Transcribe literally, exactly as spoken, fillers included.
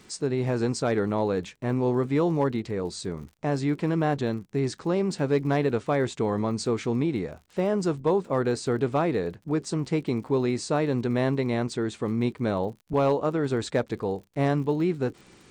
that he has insider knowledge and will reveal more details soon. As you can imagine, these claims have ignited a firestorm on social media. Fans of both artists are divided, with some taking Quilley's side and demanding answers from Meek Mill, while others are skeptical and believe that